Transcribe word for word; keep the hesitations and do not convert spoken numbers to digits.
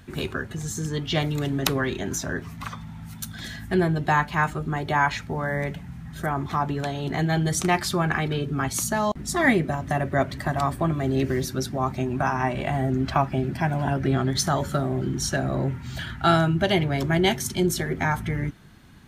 paper because this is a genuine Midori insert. And then the back half of my dashboard from Hobby Lane. And then this next one I made myself. Sorry about that abrupt cutoff. One of my neighbors was walking by and talking kind of loudly on her cell phone. So, um, but anyway, my next insert after